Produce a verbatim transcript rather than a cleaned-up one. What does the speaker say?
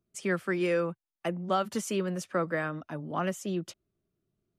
here for you. I'd love to see you in this program. I want to see you. T-